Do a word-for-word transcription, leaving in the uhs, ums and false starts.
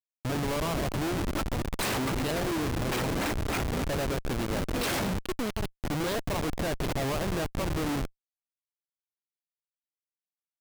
من وراءه لا يظهر فلا بأس بذلك. ثم يقرأ الفاتحة وأن فرض